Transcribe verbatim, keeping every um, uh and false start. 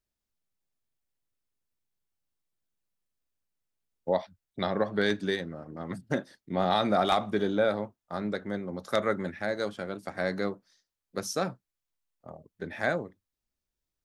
واحد، احنا هنروح بعيد ليه؟ ما ما ما, ما عند على عبد لله اهو، عندك منه متخرج من حاجة وشغال في حاجة و... بس اه، آه، بنحاول.